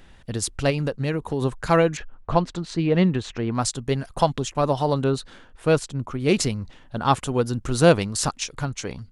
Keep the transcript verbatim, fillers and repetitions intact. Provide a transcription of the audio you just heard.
It is plain that miracles of courage, constancy, and industry must have been accomplished by the Hollanders, first in creating and afterwards in preserving such a country.